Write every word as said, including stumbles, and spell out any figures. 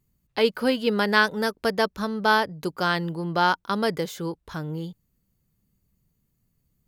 ꯑꯩꯈꯣꯏꯒꯤ ꯃꯅꯥꯛ ꯅꯛꯄꯗ ꯐꯝꯕ ꯗꯨꯀꯥꯟꯒꯨꯝꯕ ꯑꯃꯗꯁꯨ ꯐꯪꯢ꯫